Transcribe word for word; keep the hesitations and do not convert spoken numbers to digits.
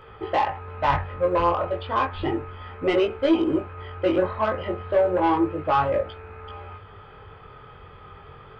That's back to the law of attraction. Many things that your heart has so long desired.